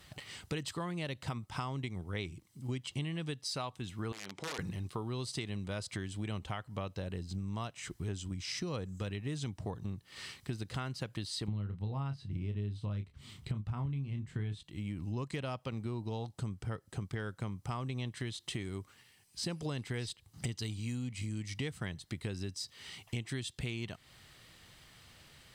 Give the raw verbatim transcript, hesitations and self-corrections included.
But it's growing at a compounding rate, which in and of itself is really important. And for real estate investors, we don't talk about that as much as we should, but it is important because the concept is similar to velocity. It is like compounding interest. You look it up on Google, compare, compare compounding interest to simple interest. It's a huge, huge difference because it's interest paid